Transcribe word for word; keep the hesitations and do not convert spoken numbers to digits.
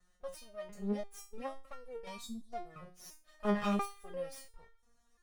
but he went amidst real congregations of liberals and asked for no support.